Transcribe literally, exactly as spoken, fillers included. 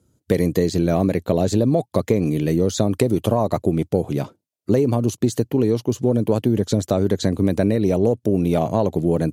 perinteisille amerikkalaisille mokkakengille, joissa on kevyt raakakumipohja. Leimahduspiste tuli joskus vuoden tuhatyhdeksänsataayhdeksänkymmentäneljä lopun ja alkuvuoden